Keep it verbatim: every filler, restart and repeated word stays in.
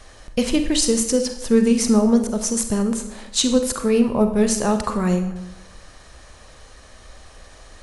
If he persisted through these moments of suspense, she would scream or burst out crying.